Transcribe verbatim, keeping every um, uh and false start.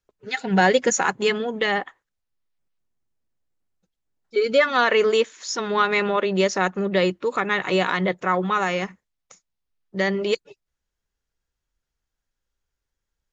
Dia kembali ke saat dia muda. Jadi dia nge-relive semua memori dia saat muda itu karena ya ada trauma lah ya. Dan dia